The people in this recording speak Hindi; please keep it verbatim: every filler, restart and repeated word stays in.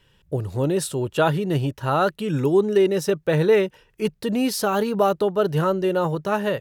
उन्होंने सोचा ही नहीं था कि लोन लेने से पहले इतनी सारी बातों पर ध्यान देना होता है।